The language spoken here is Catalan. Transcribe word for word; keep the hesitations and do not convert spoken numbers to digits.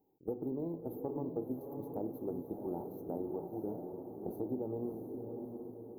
De primer es formen petits cristalls lenticulars d'aigua pura que seguidament